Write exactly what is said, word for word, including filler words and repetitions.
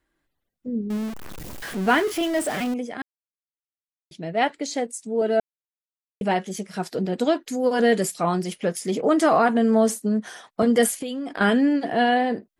Mhm. Wann fing es eigentlich an, nicht mehr wertgeschätzt wurde, die weibliche Kraft unterdrückt wurde, dass Frauen sich plötzlich unterordnen mussten und das fing an, äh,